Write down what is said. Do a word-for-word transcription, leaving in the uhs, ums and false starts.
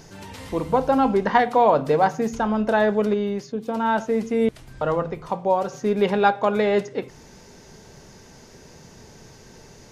पूर्वतन विधायक देवाशीष सामंतराय बोली सूचना आसी। परवर्ती खबर सील है कॉलेज।